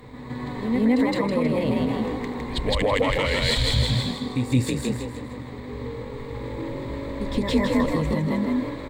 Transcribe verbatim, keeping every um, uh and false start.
You never, never told me your name. It's Whiteface. Be careful, Ethan.